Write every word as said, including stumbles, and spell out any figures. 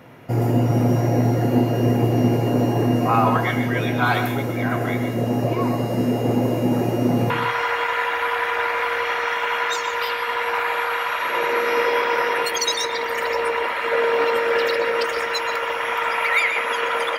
Wow, we're getting really high quickly, aren't we?